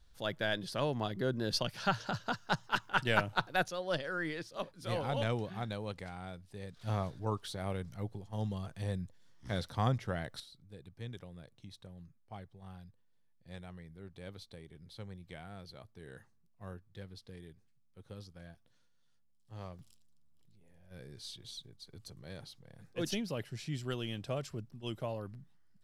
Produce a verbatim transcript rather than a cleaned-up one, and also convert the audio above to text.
like that and just, oh my goodness, like yeah, that's hilarious. Oh, so, yeah, I know I know a guy that uh works out in Oklahoma and has contracts that depended on that Keystone pipeline, and I mean they're devastated, and so many guys out there are devastated because of that. Um yeah, it's just it's it's a mess, man. It Which, seems like she's really in touch with blue collar